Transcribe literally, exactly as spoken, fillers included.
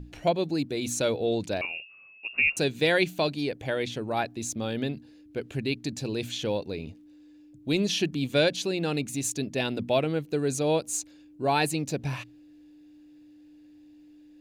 probably be so all day. So very foggy at Perisher right this moment, but predicted to lift shortly. Winds should be virtually non-existent down the bottom of the resorts, rising to perhaps